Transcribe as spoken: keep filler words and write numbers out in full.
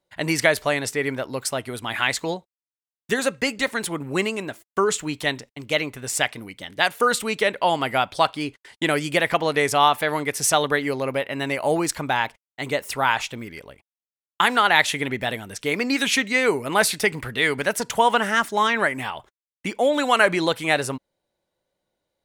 and these guys play in a stadium that looks like it was my high school. There's a big difference when winning in the first weekend and getting to the second weekend. That first weekend, oh my God, plucky. You know, you get a couple of days off, everyone gets to celebrate you a little bit, and then they always come back and get thrashed immediately. I'm not actually going to be betting on this game, and neither should you, unless you're taking Purdue, but that's a twelve and a half line right now. The only one I'd be looking at is a